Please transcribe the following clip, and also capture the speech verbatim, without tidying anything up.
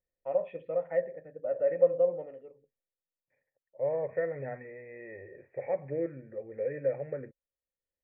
معرفش بصراحة، حياتي كانت هتبقى تقريبا ضلمة من غيرهم. اه فعلا يعني، الصحاب دول او العيله هم اللي